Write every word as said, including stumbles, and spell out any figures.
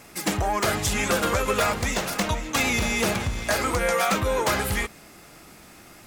All that chill and regular beat. Everywhere I go, I feel.